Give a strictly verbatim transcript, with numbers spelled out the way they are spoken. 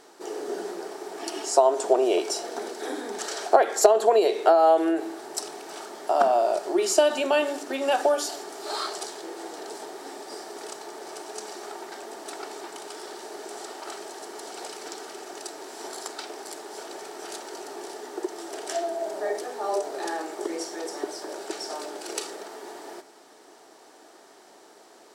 Psalm twenty-eight. All right, Psalm twenty-eight. Um, uh, Risa, do you mind reading that for us? Pray for help and grace for his answer. Psalm